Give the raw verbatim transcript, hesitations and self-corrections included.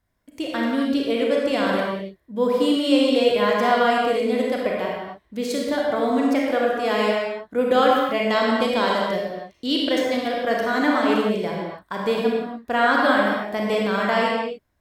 അഞ്ഞൂറ്റി എഴുപത്തി ആറിൽ ബൊഹീമിയയിലെ രാജാവായി തിരഞ്ഞെടുക്കപ്പെട്ട വിശുദ്ധ റോമൻ ചക്രവർത്തിയായ റുഡോൾഫ് രണ്ടാമന്റെ കാലത്ത് ഈ പ്രശ്നങ്ങൾ പ്രധാനമായിരുന്നില്ല. അദ്ദേഹം പ്രാഗാണ് തന്റെ നാടായി